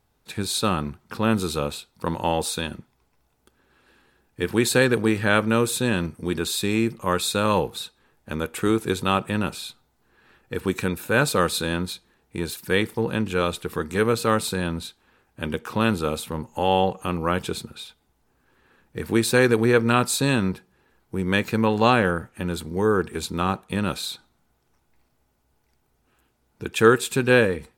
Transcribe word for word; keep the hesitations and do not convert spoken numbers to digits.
His Son cleanses us from all sin. If we say that we have no sin, we deceive ourselves, and the truth is not in us. If we confess our sins, he is faithful and just to forgive us our sins and to cleanse us from all unrighteousness. If we say that we have not sinned, we make him a liar, and his word is not in us. The church today